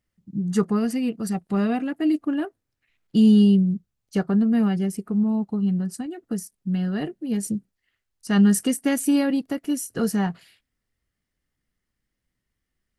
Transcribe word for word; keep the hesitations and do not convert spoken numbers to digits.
Yo puedo seguir, o sea, puedo ver la película y ya cuando me vaya así como cogiendo el sueño, pues me duermo y así. O sea, no es que esté así ahorita que, es- o sea,